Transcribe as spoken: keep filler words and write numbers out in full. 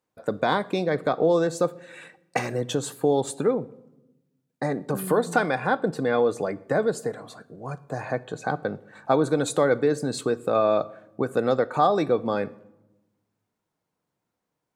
the backing, I've got all of this stuff, and it just falls through. And the mm-hmm. first time it happened to me, I was like devastated. I was like, what the heck just happened? I was going to start a business with uh, with another colleague of mine.